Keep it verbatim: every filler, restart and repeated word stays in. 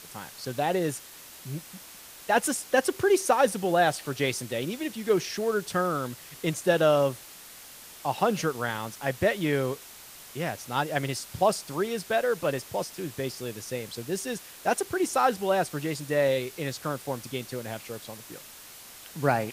the time. So that is that's a that's a pretty sizable ask for Jason Day. And even if you go shorter term instead of a hundred rounds, I bet you, yeah, it's not. I mean, his plus three is better, but his plus two is basically the same. So this is that's a pretty sizable ask for Jason Day in his current form to gain two and a half strokes on the field. Right.